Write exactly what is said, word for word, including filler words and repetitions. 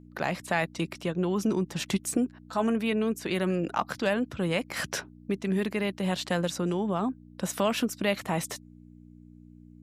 gleichzeitig Diagnosen unterstützen. Kommen wir nun zu Ihrem aktuellen Projekt mit dem Hörgerätehersteller Sonova. Das Forschungsprojekt heißt